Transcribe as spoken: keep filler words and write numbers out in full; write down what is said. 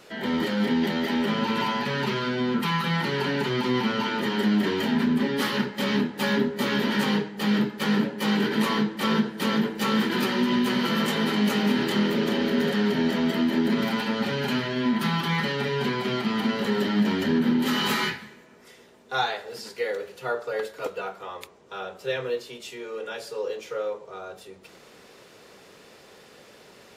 Hi, this is Garrett with Guitar Players Club dot com. Uh, today I'm going to teach you a nice little intro uh, to